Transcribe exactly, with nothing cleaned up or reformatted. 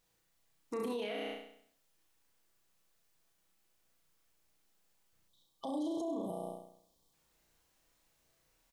Niye? Öyle deme.